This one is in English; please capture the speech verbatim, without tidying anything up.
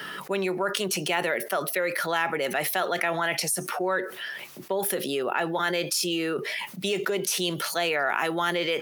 when you're working together, it felt very collaborative. I felt like I wanted to support both of you. I wanted to be a good team player. I wanted it